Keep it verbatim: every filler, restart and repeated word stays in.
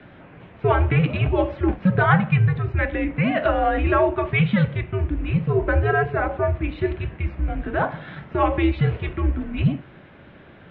So అంటే ఈ box లో సో దాని కింద చూసినట్లయితే ఇలా ఒక ఫేషియల్ కిట్ ఉంటుంది. So Banjara saffron facial kit తీసుకున్నాం కదా, సో ఆ ఫేషియల్ కిట్ ఉంటుంది.